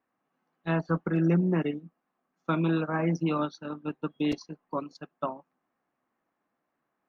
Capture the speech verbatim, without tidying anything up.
As a preliminary, familiarize yourself with the basic concept of